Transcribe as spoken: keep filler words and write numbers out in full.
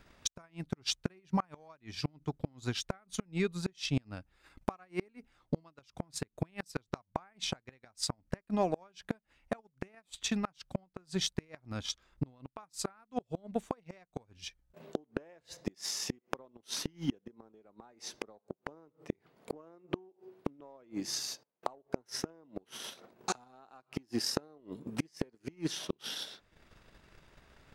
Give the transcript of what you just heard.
está entre os três maiores, junto com os Estados Unidos e China. Para ele, uma das consequências da baixa agregação tecnológica é o déficit nas contas externas. No ano passado, o rombo foi recorde. O déficit se pronuncia de maneira mais preocupante quando nós alcançamos a aquisição de serviços